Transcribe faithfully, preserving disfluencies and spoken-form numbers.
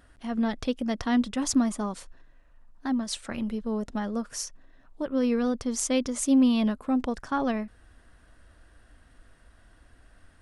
I have not taken the time to dress myself. I must frighten people with my looks. What will your relatives say to see me in a crumpled collar?"